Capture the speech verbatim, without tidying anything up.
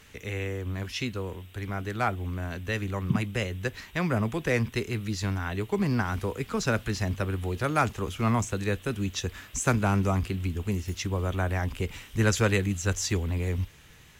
è uscito prima dell'album Devil on My Bed, è un brano potente e visionario. Come è nato e cosa rappresenta per voi? Tra l'altro sulla nostra diretta Twitch sta andando anche il video, quindi se ci può parlare anche della sua realizzazione, che